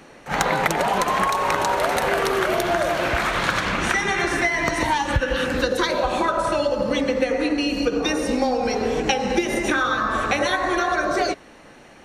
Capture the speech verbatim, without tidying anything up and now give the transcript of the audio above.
Senator Sanders has the, the type of heart-soul agreement that we need for this moment and this time. And after